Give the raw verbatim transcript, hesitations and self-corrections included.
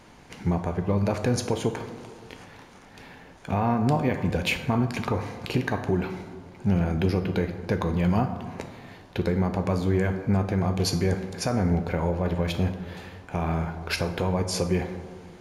Mapa wygląda w ten sposób. A no jak widać, mamy tylko kilka pól. Dużo tutaj tego nie ma. Tutaj mapa bazuje na tym, aby sobie samemu kreować właśnie, kształtować sobie